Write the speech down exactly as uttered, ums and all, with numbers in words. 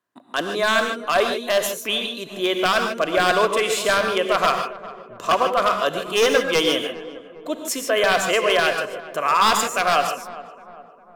अन्यान् I S P इत्येतान् पर्यालोचयिष्यामि यतः भवतः अधिकेन व्ययेन कुत्सितया सेवया च त्रासितः अस्मि।